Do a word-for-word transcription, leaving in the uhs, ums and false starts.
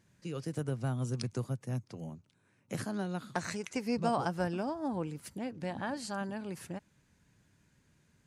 להיות את הדבר הזה בתוך התיאטרון? איך עלה לך? הכי טבעי בו, אבל לא, לפני, באז ז'אנר לפני.